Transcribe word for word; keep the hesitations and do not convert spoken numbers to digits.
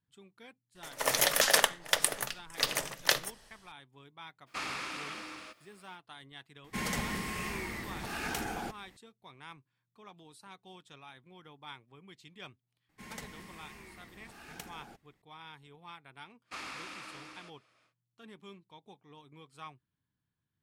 Chung kết giải quốc gia hai nghìn không trăm hai mươi mốt khép lại với ba cặp đấu diễn ra tại nhà thi đấu. sáu hai trước Quảng Nam, câu lạc bộ Saco trở lại ngôi đầu bảng với mười chín điểm. Các trận đấu còn lại, Sapides Khánh Hòa vượt qua Hiếu Hoa Đà Nẵng với tỷ số hai một. Tân Hiệp Hưng có cuộc lội ngược dòng